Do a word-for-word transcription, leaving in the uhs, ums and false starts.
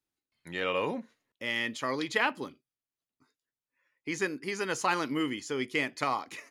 Hello? And Charlie Chaplin. He's in he's in a silent movie, so he can't talk.